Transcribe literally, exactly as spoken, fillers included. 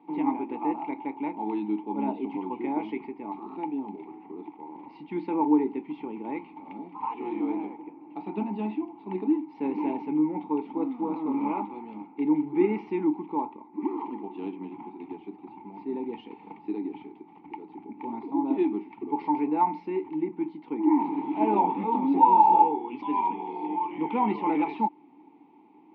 tire un peu ta tête, clac clac clac, envoyer deux trois voilà, et tu te recaches, et cetera. Très bien, bon, je laisse pas. Si tu veux savoir où aller, t'appuies sur Y. Ouais, sur Y. Ah, ça te donne la direction, sans déconner? ça, ça, ça me montre soit toi, soit moi. Très bien. Et donc B, c'est le coup de corps à corps. Et pour tirer, j'imagine que c'est la gâchette classiquement. C'est la gâchette. C'est la gâchette. Et là, c'est bon. Pour l'instant, okay, là, bah, pour changer d'arme, c'est les petits trucs. Alors, putain, c'est quoi ça? Il se passe des trucs. Donc là, on est sur la version